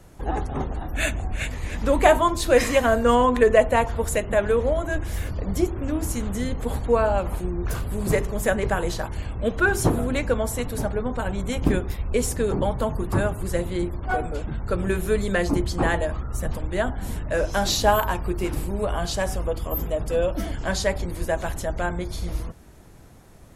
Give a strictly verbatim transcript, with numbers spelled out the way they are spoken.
Donc avant de choisir un angle d'attaque pour cette table ronde, dites-nous, Cindy, pourquoi vous, vous êtes concernée par les chats. On peut, si vous voulez, commencer tout simplement par l'idée que, est-ce que, en tant qu'auteur, vous avez, comme, comme le veut l'image d'Épinal, ça tombe bien, euh, un chat à côté de vous, un chat sur votre ordinateur, un chat qui ne vous appartient pas, mais qui vous